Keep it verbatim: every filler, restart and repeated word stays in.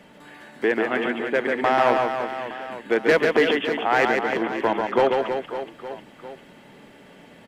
been one hundred seventy miles. The devastation from Ivan from Gulf